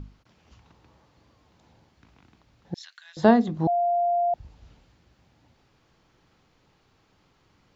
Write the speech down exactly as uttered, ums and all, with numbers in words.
заказать булку